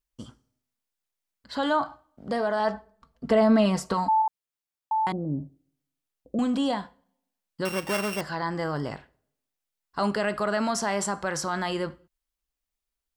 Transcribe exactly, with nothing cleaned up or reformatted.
Sí. Solo, de verdad, créeme esto. Un día, los recuerdos dejarán de doler. Aunque recordemos a esa persona y de